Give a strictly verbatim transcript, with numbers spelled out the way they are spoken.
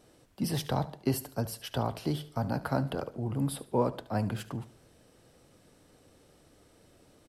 Diese Stadt ist als staatlich anerkannter Erholungsort eingestuft.